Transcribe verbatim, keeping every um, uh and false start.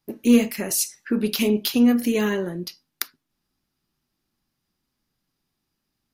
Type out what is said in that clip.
Aeacus, who became king of the island.